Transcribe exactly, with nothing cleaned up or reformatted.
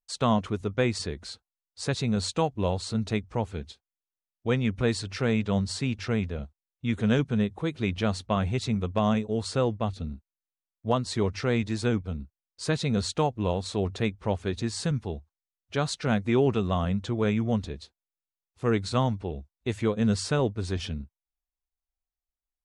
Start with the basics, setting a stop loss and take profit. When you place a trade on CTrader, you can open it quickly just by hitting the buy or sell button. Once your trade is open, setting a stop loss or take profit is simple. Just drag the order line to where you want it. For example, if you're in a sell position,